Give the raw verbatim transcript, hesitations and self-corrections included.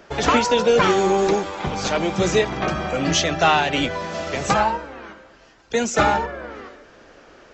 As pistas da Lu, vocês sabem o que fazer? Vamos sentar e pensar, pensar.